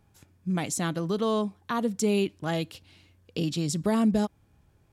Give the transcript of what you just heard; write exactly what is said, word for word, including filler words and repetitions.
Might sound a little out of date, like A J's a brown belt.